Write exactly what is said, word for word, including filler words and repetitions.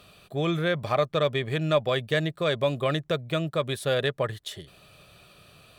ସ୍କୁଲରେ ଭାରତର ବିଭିନ୍ନ ବୈଜ୍ଞାନିକ ଏବଂ ଗଣିତଜ୍ଞଙ୍କ ବିଷୟରେ ପଢ଼ିଛି ।